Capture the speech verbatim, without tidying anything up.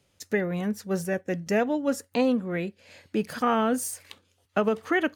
experience was that the devil was angry because of a critical